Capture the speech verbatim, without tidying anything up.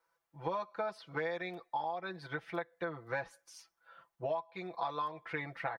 Workers wearing orange reflective vests walking along train tracks.